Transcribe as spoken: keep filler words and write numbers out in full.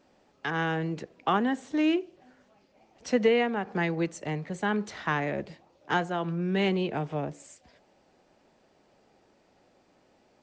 And honestly, today I'm at my wit's end because I'm tired, as are many of us.